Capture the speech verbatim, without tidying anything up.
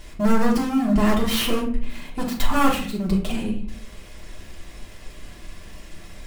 Mouldy and out of shape, it tottered in decay.